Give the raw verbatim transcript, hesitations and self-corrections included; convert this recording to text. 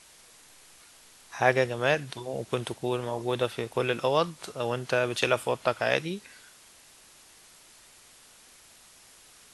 حاجة جماد ممكن تكون موجودة في كل الأوض أو أنت بتشيلها في أوضتك عادي.